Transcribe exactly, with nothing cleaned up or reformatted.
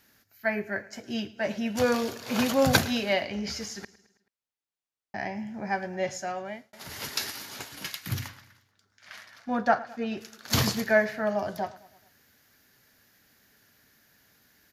favourite to eat, but he will he will eat it. He's just a... Okay, we're having this, are we? More duck feet, because we go for a lot of duck.